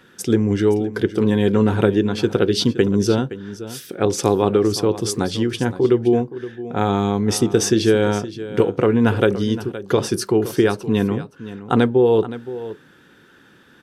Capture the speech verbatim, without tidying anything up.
jestli můžou kryptoměny jednou nahradit naše tradiční peníze. V El Salvadoru se o to snaží už nějakou dobu. A myslíte si, že doopravdy nahradí tu klasickou fiat měnu? A nebo